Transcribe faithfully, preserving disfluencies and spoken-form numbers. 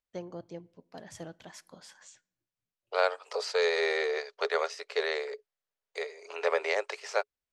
tengo tiempo para hacer otras cosas. Claro, entonces podríamos decir que eres eh, independiente quizás.